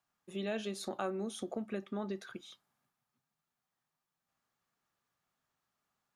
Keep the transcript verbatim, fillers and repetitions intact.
Le village et son hameau sont complètement détruits.